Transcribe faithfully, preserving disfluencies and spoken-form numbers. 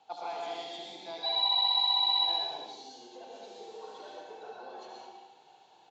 pra gente que tá aqui.